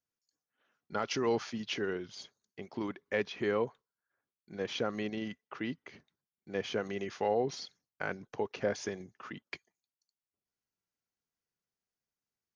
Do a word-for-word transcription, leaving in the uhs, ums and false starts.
Natural features include Edge Hill, Neshaminy Creek, Neshaminy Falls, and Poquessing Creek.